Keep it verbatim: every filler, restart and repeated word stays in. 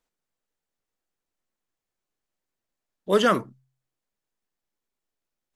Hocam